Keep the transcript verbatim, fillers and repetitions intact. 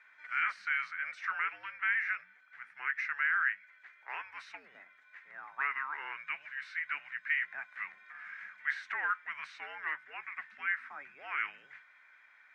This is Instrumental Invasion with Mike Chameri on the Soul, or rather on W C W P Brookville. We start with a song I've wanted to play for a while.